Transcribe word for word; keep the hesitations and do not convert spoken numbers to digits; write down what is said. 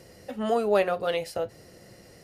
Es muy bueno con eso.